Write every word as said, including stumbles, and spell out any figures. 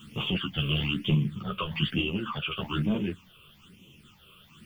послушать о том, числе и вы, хочу, чтобы вы знали,